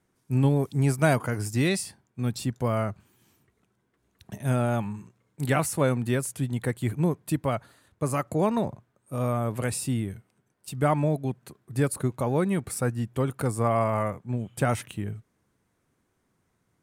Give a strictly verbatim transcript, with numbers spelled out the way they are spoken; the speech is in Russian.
Ну, не знаю, как здесь, но типа эм, я в своем детстве никаких... Ну, типа по закону э, в России тебя могут в детскую колонию посадить только за, ну, тяжкие